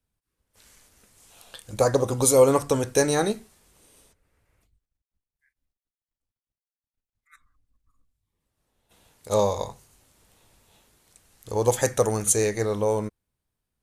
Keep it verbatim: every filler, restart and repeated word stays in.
انت عجبك الجزء الاولاني اكتر من التاني يعني؟ اه. هو ده في حته رومانسيه كده اللي هو